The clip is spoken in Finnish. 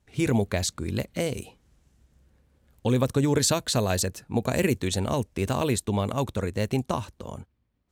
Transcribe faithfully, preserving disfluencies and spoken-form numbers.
hirmukäskyille ei. Olivatko juuri saksalaiset muka erityisen alttiita alistumaan auktoriteetin tahtoon?